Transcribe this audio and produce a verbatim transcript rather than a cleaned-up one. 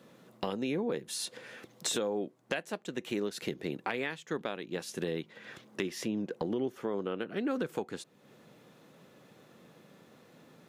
on the airwaves. So that's up to the Kalix campaign. I asked her about it yesterday. They seemed a little thrown on it. I know they're focused